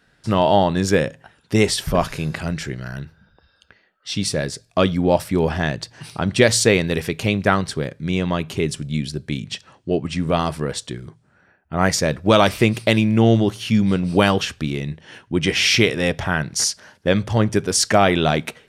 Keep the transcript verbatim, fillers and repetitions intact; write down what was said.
It's not on, is it? This fucking country, man. She says, are you off your head? I'm just saying that if it came down to it, me and my kids would use the beach. What would you rather us do? And I said, well, I think any normal human Welsh being would just shit their pants, then point at the sky like,